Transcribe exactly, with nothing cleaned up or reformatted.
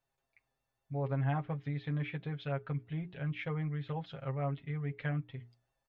More than half of these initiatives are complete and showing results around Erie County.